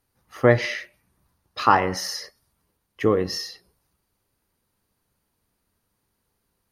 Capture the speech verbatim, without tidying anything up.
fresh, pious, joyous.